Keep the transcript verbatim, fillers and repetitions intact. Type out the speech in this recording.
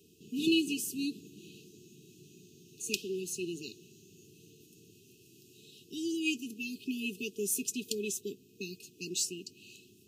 One easy swoop. Second row seat is up. All the way at the back now, you've got the sixty forty split back bench seat.